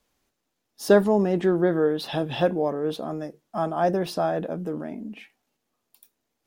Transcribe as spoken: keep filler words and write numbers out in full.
Several major rivers have headwaters on the on either side of the range.